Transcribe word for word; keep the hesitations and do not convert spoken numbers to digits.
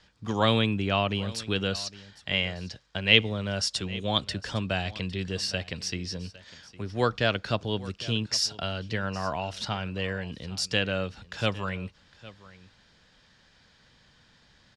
growing the audience with us and enabling us to want to come back and do this second season. We've worked out a couple of the kinks uh, during our off time there, and instead of covering